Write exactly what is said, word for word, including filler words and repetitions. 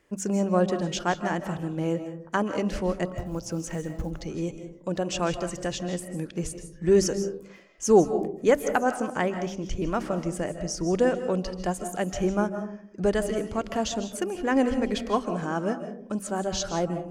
funktionieren wollte, dann schreibt mir einfach eine Mail an info at promotionsheldin punkt de und dann schaue ich, dass ich das schnellstmöglichst löse. So, jetzt aber zum eigentlichen Thema von dieser Episode und das ist ein Thema, über das ich im Podcast schon ziemlich lange nicht mehr gesprochen habe, und zwar das Schreiben